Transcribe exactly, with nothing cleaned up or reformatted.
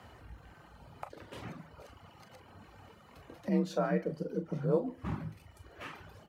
One side of the upper hull.